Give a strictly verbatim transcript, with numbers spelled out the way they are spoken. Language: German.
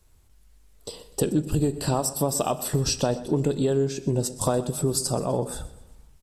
Der übrige Karstwasserabfluss steigt unterirdisch in das breite Flusstal auf.